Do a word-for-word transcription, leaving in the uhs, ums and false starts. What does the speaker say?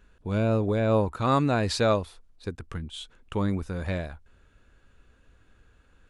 "Well, well, calm thyself," said the prince, toying with her hair.